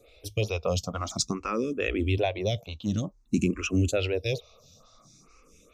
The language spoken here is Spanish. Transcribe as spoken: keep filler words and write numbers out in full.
Después de todo esto que nos has contado, de vivir la vida que quiero y que incluso muchas veces